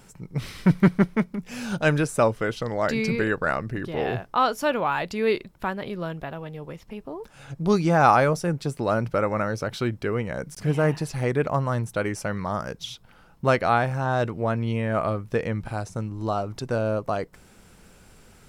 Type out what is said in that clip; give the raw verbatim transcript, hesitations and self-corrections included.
I'm just selfish and like you, to be around people. Yeah. Oh, so do I. Do you find that you learn better when you're with people? Well, yeah. I also just learned better when I was actually doing it because yeah. I just hated online study so much. Like I had one year of the in-person, loved the like